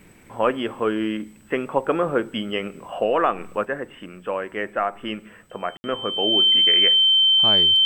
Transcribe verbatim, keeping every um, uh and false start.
可以去正確咁樣去辨認可能或者係潛在嘅詐騙，同埋點樣去保護自己嘅。係